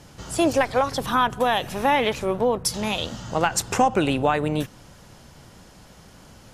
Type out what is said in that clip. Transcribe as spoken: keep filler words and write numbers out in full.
Seems like a lot of hard work for very little reward to me. Well, that's probably why we need